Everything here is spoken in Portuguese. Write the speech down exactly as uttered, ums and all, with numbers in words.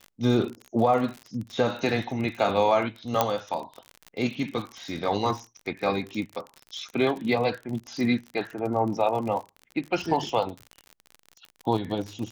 de o árbitro já terem comunicado ao árbitro não é falta. É a equipa que decide, é um lance que aquela equipa sofreu e ela é que tem que decidir se quer ser analisado ou não. E depois, consoante foi bem